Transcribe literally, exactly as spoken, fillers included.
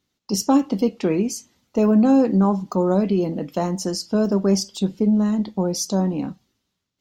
Despite the victories, there were no Novgorodian advances further west to Finland or Estonia.